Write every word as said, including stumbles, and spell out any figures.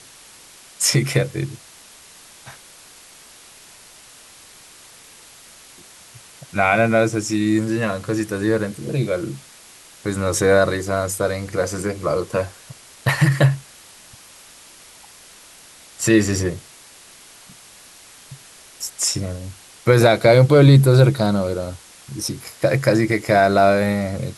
Sí, qué risa. No, no, no, eso sí enseñaban cositas diferentes, pero igual, pues no se da risa estar en clases de flauta. Sí, sí, sí. Sí. Pues acá hay un pueblito cercano, pero sí, ca- casi que queda al lado de,